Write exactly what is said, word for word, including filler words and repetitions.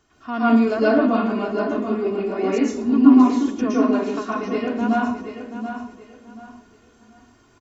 Hamiyotlar bankomatlarda pul yo'qligi bois, buni maxsus joylarga xabar berilgan.